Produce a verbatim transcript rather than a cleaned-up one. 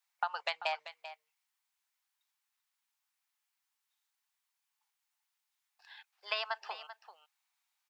ปลาหมึกแบนๆแบนๆเลมันถุงมันถุง